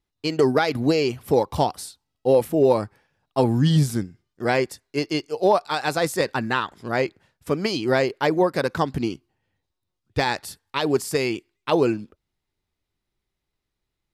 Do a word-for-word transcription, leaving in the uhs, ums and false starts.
in the right way for a cause or for a reason, right? It, it, or as I said, a noun, right? For me, right, I work at a company that I would say I will